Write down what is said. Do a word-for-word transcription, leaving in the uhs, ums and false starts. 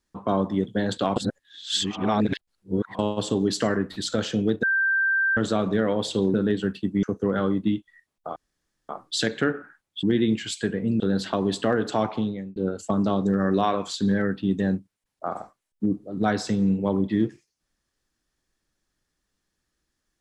about the advanced options. Also, we started discussion with them. Turns out they're also the laser T V through L E D uh, uh, sector. So really interested in that. That's how we started talking and uh, found out there are a lot of similarity then uh, licensing what we do.